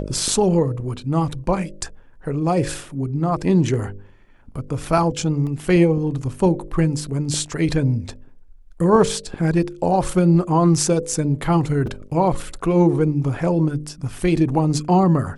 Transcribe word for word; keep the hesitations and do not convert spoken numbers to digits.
The sword would not bite, her life would not injure, but the falchion failed the folk prince when straitened. Erst had it often onsets encountered, oft cloven the helmet, the fated one's armor.